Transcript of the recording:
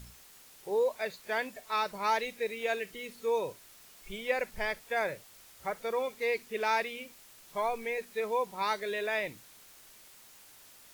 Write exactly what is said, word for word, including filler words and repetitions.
ओ stunt आधारित reality show fear factor खतरों के खिलाड़ी छओ मे सेहो भाग लेलनि।